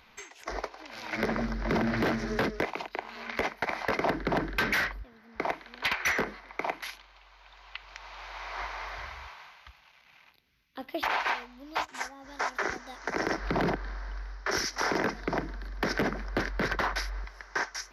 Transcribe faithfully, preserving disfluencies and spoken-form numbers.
Arkadaşlar bunu beraber arkada